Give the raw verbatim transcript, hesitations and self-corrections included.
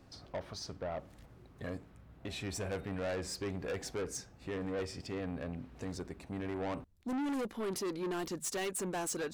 office about, you know, issues that have been raised, speaking to experts here in the A C T and, and things that the community want. The newly appointed United States Ambassador